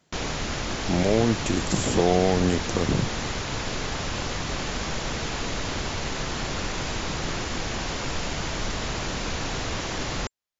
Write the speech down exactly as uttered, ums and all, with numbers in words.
мультик соника